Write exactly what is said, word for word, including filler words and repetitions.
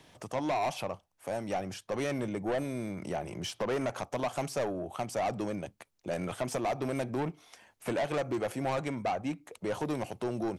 تطلع عشرة، فاهم؟ يعني مش طبيعي ان الاجوان، يعني مش طبيعي انك هتطلع خمسة وخمسة يعدوا منك، لان الخمسة اللي عدوا منك دول في الاغلب بيبقى في مهاجم بعديك بياخدهم يحطهم جون.